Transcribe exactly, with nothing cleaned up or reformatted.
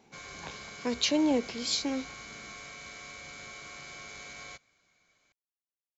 а че не отлично